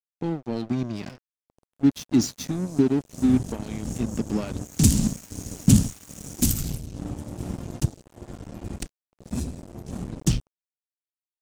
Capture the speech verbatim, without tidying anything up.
hypovolemia, which is too little fluid volume in the blood.